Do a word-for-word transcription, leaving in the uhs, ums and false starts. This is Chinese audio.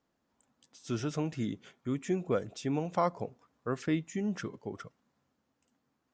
此时层体由菌管及毛发孔而非菌褶构成。